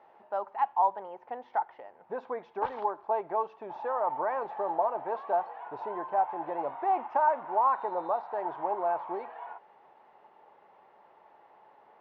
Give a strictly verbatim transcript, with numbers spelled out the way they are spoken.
folks at Albanese Construction. This week's Dirty Work play goes to Sarah Brands from Monte Vista, the senior captain getting a big-time block in the Mustangs win last week.